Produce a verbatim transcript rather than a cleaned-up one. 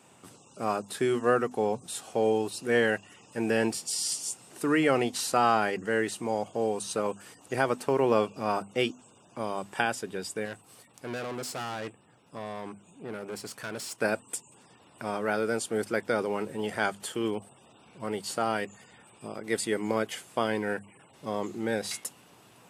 uh, two vertical holes there, and then three on each side, very small holes. So you have a total of uh, eight uh, passages there. And then on the side, um, you know, this is kind of stepped uh, rather than smooth like the other one, and you have two on each side. Uh, gives you a much finer um, mist.